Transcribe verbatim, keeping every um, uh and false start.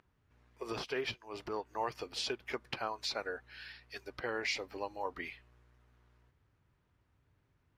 The station was built north of Sidcup town centre, in the parish of Lamorbey.